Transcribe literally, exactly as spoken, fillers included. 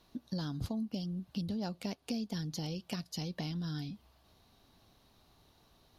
南豐徑見到有雞雞蛋仔格仔餅賣